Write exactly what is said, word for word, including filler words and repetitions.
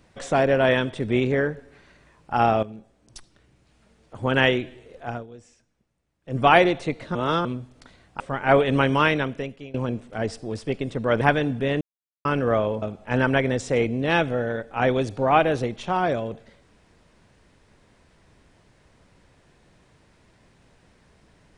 Excited I am to be here. Um, when I uh, was invited to come, I, in my mind I'm thinking when I was speaking to Brother, I haven't been to Conroe, and I'm not going to say never. I was brought as a child.